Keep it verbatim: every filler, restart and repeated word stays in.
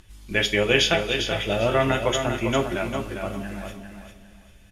Desde Odesa se trasladaron a Constantinopla, donde permanecieron.